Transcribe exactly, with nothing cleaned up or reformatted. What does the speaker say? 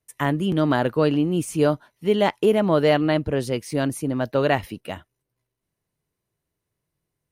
Andino marcó el inicio de la era moderna en proyección cinematográfica.